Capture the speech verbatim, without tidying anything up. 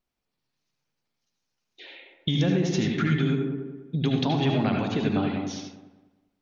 Il a laissé plus de dont environ la moitié de Marines.